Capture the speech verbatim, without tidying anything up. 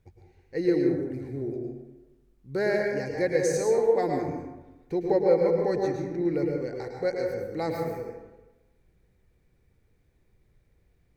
eye wòɖi ho be yeage ɖe sewoƒea me togbɔ be mekpɔ dziɖuɖu le ƒe akpe eve blaeve.